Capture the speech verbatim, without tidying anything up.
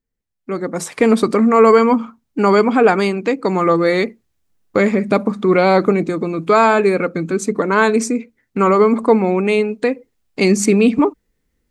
Lo que pasa es que nosotros no lo vemos, no vemos a la mente como lo ve pues esta postura cognitivo-conductual y de repente el psicoanálisis, no lo vemos como un ente en sí mismo,